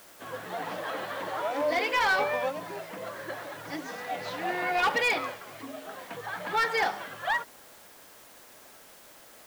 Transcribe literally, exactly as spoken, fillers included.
Let it go. Just drop it in. Come on, Sil.